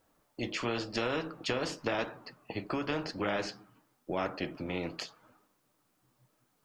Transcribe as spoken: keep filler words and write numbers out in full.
It was just that he couldn't grasp what it meant.